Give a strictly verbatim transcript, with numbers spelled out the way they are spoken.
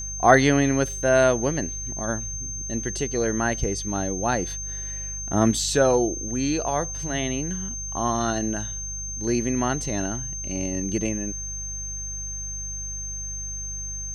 arguing with uh, women, or in particular, in my case, my wife. Um, so we are planning on leaving Montana and getting an